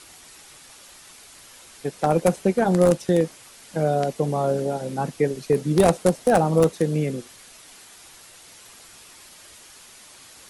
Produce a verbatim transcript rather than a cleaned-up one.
যে তার কাছ থেকে আমরা হচ্ছে আহ, তোমার আহ, নারকেল সে দিবে আস্তে আস্তে, আর আমরা হচ্ছে নিয়ে নিব।